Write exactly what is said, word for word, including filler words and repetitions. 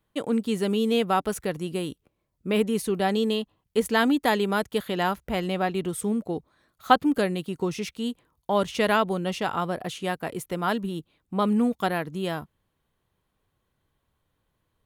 ان کی زمینیں واپس کر دی گئی مہدی سوڈانی نے اسلامی تعلیمات کے خلاف پھیلنے والی رسوم کو ختم کرنے کی کوشش کی اور شراب و نشہ آور اشیاء کا استعمال بھی ممنوع قرار دیا ۔